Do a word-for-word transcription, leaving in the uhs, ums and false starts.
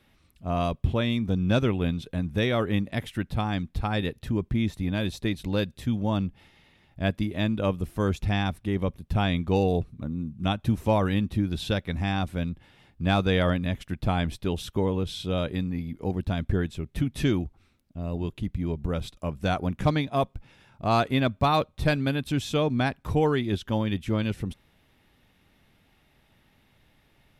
uh, playing the Netherlands, and they are in extra time tied at two apiece. The United States led two one at the end of the first half, gave up the tying goal, and not too far into the second half, and now they are in extra time, still scoreless uh, in the overtime period. So two two, uh, we'll keep you abreast of that one. Coming up uh, in about ten minutes or so, Matt Corey is going to join us from